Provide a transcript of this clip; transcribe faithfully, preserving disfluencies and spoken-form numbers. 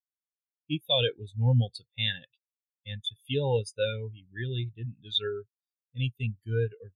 He thought it was normal to panic, and to feel as though he really didn't deserve anything good or